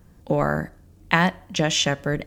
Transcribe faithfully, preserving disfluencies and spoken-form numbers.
or at Just Shepherd